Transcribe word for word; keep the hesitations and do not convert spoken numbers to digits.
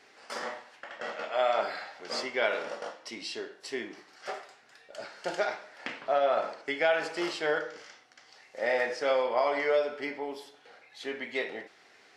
Uh, but she got a t-shirt too. uh, he got his t-shirt, and so all you other peoples should be getting your